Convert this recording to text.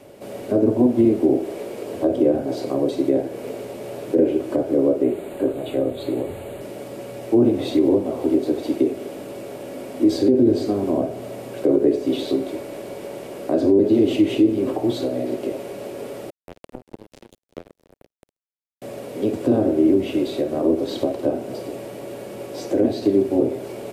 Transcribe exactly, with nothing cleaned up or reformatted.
На другом берегу океана самого себя дрожит капля воды, как начало всего. Корень всего находится в тебе. Исследуй основное, чтобы достичь сути. Освободи ощущение вкуса на языке. Нектар, льющийся на лотос спонтанности, страсть и любовь,